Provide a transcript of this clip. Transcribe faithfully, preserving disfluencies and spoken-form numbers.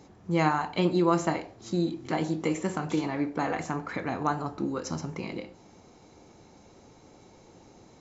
ya and it was like he like he texted something and I replied like some crap like one or two words or something like that